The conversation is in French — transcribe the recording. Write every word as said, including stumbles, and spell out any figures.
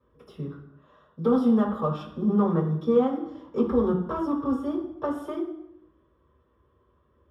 dans une approche non manichéenne et pour ne pas opposer passé